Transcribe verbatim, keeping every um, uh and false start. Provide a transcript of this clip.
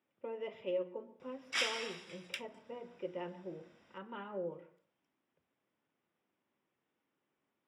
Roeddech chi o gwmpas doi yn cerdded gyda nhw am awr.